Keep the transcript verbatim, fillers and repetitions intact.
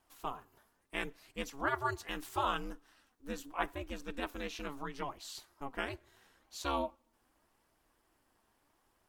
fun. And it's reverence and fun, this I think is the definition of rejoice, okay? So